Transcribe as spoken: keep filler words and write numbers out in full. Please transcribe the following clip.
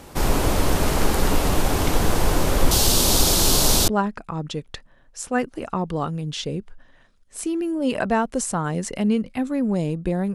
Black object, slightly oblong in shape, seemingly about the size and in every way bearing